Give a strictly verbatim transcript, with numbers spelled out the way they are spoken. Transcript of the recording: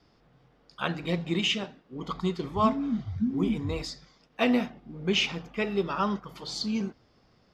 عند جهاز جريشة وتقنية الفار والناس. انا مش هتكلم عن تفاصيل